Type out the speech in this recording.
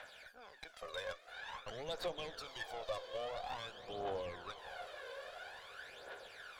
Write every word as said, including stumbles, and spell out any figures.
Oh, good for them. And we'll let them melt in before that more and more.